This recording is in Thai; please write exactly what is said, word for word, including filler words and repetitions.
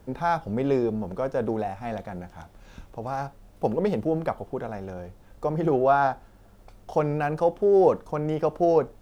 ถ้าผมไม่ลืมผมก็จะดูแลให้แล้วกันนะครับเพราะว่าผมก็ไม่เห็นผู้กำกับเขาพูดอะไรเลยก็ไม่รู้ว่าคนนั้นเขาพูดคนนี้เขาพูด